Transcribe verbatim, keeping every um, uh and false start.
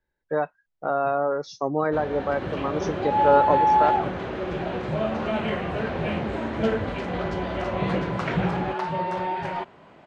একটা আহ সময় লাগে বা একটা মানসিক যে একটা অবস্থা।